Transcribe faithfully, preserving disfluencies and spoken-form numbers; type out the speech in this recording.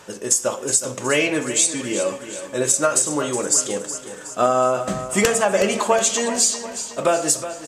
It's the it's the brain of your studio, and it's not somewhere you want to skimp. Uh, if you guys have any questions about this